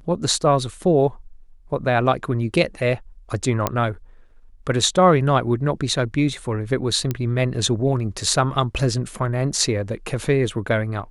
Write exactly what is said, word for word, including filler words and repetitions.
What the stars are for, what they are like when you get there, I do not know. But a starry night would not be so beautiful if it was simply meant as a warning to some unpleasant financier that cafes were going up.